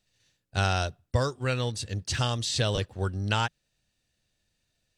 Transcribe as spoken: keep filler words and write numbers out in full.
Uh, Burt Reynolds and Tom Selleck were not